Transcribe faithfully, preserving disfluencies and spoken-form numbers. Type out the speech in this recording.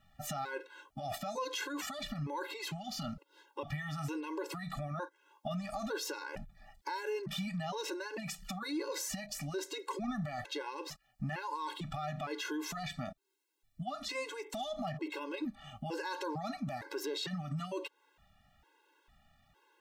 side, while fellow true freshman Marquise Wilson appears as the number three corner on the other side. Add in Keaton Ellis, and that makes three of six listed cornerback jobs now occupied by true freshmen. One change we thought might be coming was at the running back position with Noah.